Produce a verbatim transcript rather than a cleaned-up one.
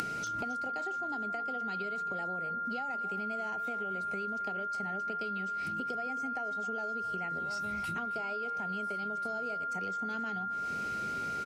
En nuestro caso es fundamental que los mayores colaboren y ahora que tienen edad de hacerlo les pedimos que abrochen a los pequeños y que vayan sentados a su lado vigilándoles, aunque a ellos también tenemos todavía que echarles una mano